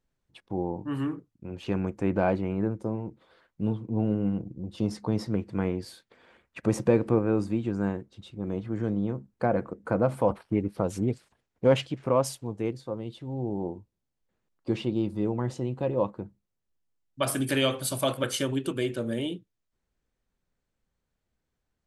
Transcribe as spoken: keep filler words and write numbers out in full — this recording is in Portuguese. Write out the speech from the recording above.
Tipo, Uhum. não tinha muita idade ainda, então não, não, não tinha esse conhecimento, mas depois você pega pra ver os vídeos, né, de antigamente, o Juninho, cara, c- cada foto que ele fazia, eu acho que próximo dele, somente o que eu cheguei a ver, o Marcelinho Carioca. Marcelinho Carioca, o pessoal fala que batia muito bem também.